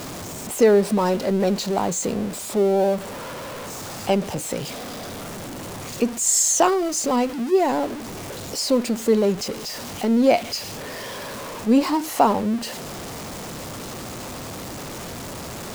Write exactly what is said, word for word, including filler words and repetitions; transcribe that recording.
theory of mind and mentalizing for empathy. It sounds like, yeah, sort of related, and yet we have found